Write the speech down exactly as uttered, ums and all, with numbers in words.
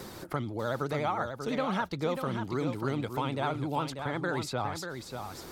from wherever they are. So you don't have to go from room to room to find out who wants cranberry sauce.